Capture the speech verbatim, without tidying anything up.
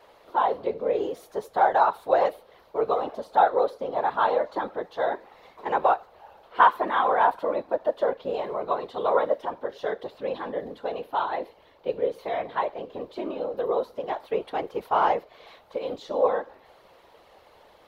five degrees to start off with. We're going to start roasting at a higher temperature, and about half an hour after we put the turkey in, we're going to lower the temperature to three hundred twenty-five degrees Fahrenheit and continue the roasting at three twenty-five to ensure